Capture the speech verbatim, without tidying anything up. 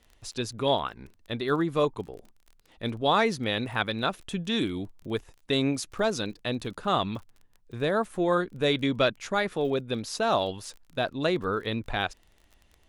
is gone and irrevocable, and wise men have enough to do with things present and to come, therefore they do but trifle with themselves that labor in past.